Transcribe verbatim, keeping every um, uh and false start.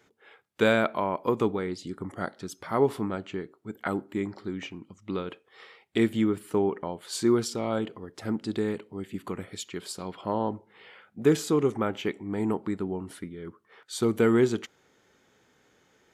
There are other ways you can practice powerful magic without the inclusion of blood. If you have thought of suicide or attempted it, or if you've got a history of self-harm, this sort of magic may not be the one for you. So there is a